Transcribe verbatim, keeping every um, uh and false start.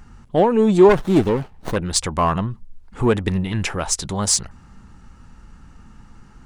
"Or New York either," said Mister Barnum, who had been an interested listener.